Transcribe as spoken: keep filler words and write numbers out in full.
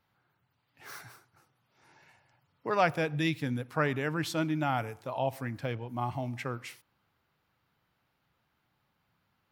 We're like that deacon that prayed every Sunday night at the offering table at my home church.